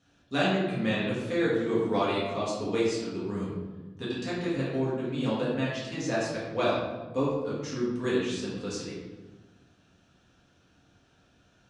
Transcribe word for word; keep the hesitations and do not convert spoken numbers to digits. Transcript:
Lanyon commanded a fair view of Roddy across the waist of the room. The detective had ordered a meal that matched his aspect well, both of true British simplicity.